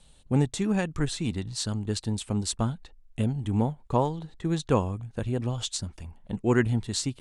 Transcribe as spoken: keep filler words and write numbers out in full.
When the two had proceeded some distance from the spot, M. Dumont called to his dog that he had lost something, and ordered him to seek